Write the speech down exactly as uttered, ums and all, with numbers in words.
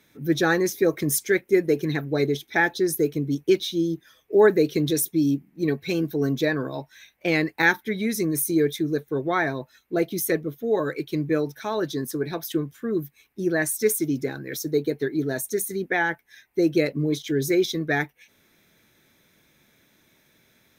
Vaginas feel constricted. They can have whitish patches. They can be itchy, or they can just be, you know, painful in general. And after using the C O two lift for a while, like you said before, it can build collagen. So it helps to improve elasticity down there. So they get their elasticity back. They get moisturization back.